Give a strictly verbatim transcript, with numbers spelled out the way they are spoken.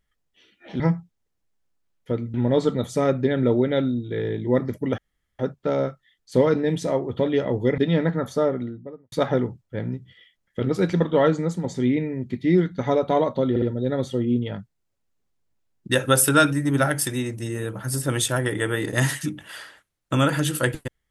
فالمناظر نفسها الدنيا ملونة، ال- الورد في كل حتة، سواء النمسا أو إيطاليا أو غيرها. الدنيا هناك نفسها، البلد نفسها حلوة، فاهمني. فالناس قالت لي برضو عايز ناس مصريين كتير، تعالى تعالى إيطاليا، هي مليانة مصريين يعني. دي بس لا، دي دي بالعكس، دي دي بحسسها مش حاجة إيجابية يعني. أنا رايح أشوف